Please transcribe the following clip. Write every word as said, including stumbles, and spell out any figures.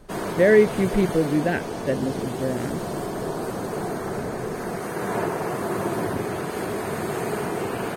Very few people do that, said Missus Brown.